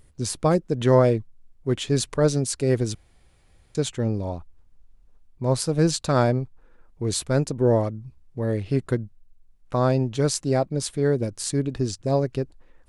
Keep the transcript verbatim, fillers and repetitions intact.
Despite the joy which his presence gave his sister-in-law, most of his time was spent abroad, where he could find just the atmosphere that suited his delicate